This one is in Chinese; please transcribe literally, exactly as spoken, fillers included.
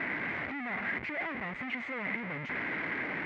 那么这二百三十四万日本